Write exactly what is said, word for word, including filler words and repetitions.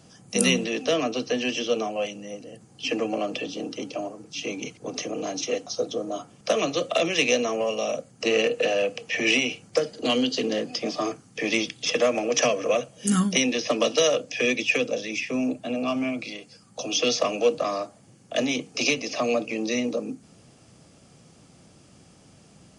근데 또 나도 전주주소 나와 있네. 신도문안 되진 대장으로 지기 오티만한지 서조나 당연히 아메리카에 나와라 대 퓨리 딱 남지네 팀상 퓨리 시라만 못 잡으러 인도 선바다 퓨기 쳐다 리슝 아는 가면기 검수 상보다 아니 되게 디상만 윤진도